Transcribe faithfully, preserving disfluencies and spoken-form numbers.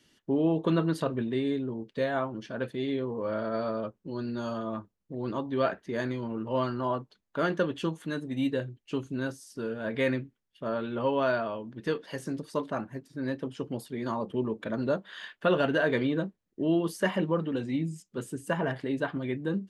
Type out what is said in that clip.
وكنا بنسهر بالليل وبتاع ومش عارف ايه و... ون... ونقضي وقت يعني، واللي هو نقعد كمان. انت بتشوف ناس جديدة، بتشوف ناس أجانب، فاللي هو بت- بتحس ان انت فصلت عن حتة ان انت بتشوف مصريين على طول والكلام ده. فالغردقة جميلة، والساحل برضو لذيذ، بس الساحل هتلاقيه زحمة جدا.